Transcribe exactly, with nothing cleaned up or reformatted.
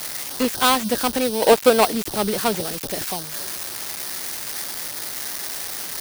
If asked, the company will also not list public housing on its platform.